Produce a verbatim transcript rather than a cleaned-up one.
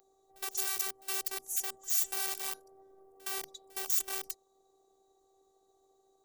So schwerer und geschwind.